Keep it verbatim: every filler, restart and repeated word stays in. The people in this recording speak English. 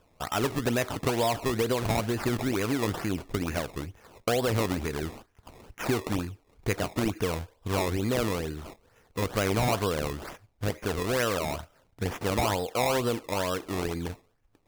I looked at the Mexico roster. They don't have this injury. Everyone seems pretty healthy. All the heavy hitters. Chucky, Tecapito, Raul Jimenez, Efrain Alvarez, Hector Herrera, Pescarajo, all of them are in